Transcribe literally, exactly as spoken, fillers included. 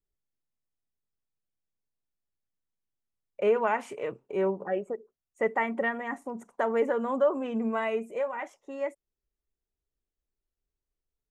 Eu acho, eu eu aí você você tá entrando em assuntos que talvez eu não domine, mas eu acho que